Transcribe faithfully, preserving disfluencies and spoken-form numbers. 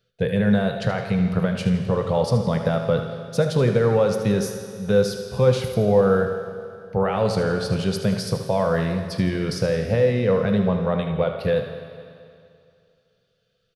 the Internet Tracking Prevention Protocol, something like that. But essentially there was this, this push for browsers, so just think Safari, to say, hey, or anyone running WebKit,